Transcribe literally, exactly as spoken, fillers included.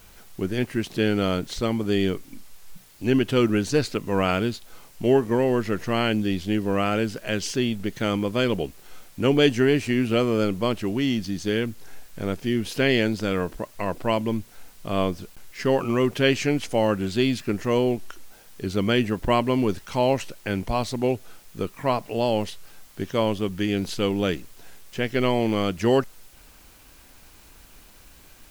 With interest in uh, some of the nematode-resistant varieties, more growers are trying these new varieties as seed become available. No major issues other than a bunch of weeds, he said, and a few stands that are, are a problem. Uh, shortened rotations for disease control is a major problem with cost and possible the crop loss because of being so late. Checking on uh, Georgia.